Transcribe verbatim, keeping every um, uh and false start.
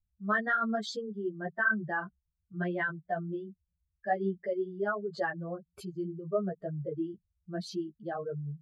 ꯃꯅꯥ-ꯃꯁꯤꯡꯒꯤ ꯃꯇꯥꯡꯗ ꯃꯌꯥꯝ ꯇꯝꯃꯤ꯫ ꯀꯔꯤ ꯀꯔꯤ ꯌꯥꯎꯕꯖꯥꯠꯅꯣ ꯊꯤꯖꯤꯜꯂꯨꯕ ꯃꯇꯝꯗꯗꯤ ꯃꯁꯤ ꯌꯥꯎꯔꯝꯃꯤ꯫